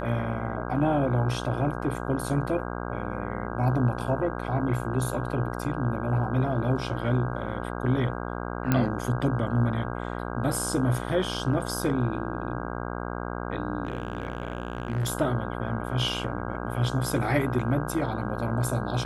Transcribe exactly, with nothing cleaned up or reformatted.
آه، انا لو اشتغلت في كول سنتر بعد ما اتخرج هعمل فلوس اكتر بكتير من اللي انا هعملها لو شغال آه، في الكليه امم. او في الطب عموما يعني. بس ما فيهاش نفس ال ال- ال- المستقبل، فاهم؟ ما فيهاش ما فيهاش نفس العائد المادي على مدار مثلا